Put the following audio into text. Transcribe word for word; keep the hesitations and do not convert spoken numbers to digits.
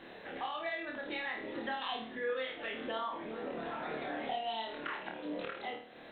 Already with the pan, I, I drew it myself. And then I,